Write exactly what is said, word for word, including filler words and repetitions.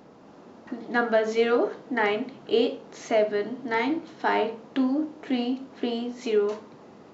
number zero nine eight seven nine five two three three zero.